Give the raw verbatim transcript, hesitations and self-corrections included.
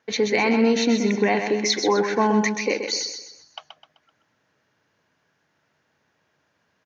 such as animations and graphics or filmed clips.